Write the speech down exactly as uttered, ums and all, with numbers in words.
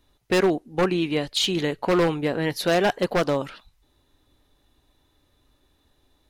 Perù, Bolivia, Cile, Colombia, Venezuela, Ecuador.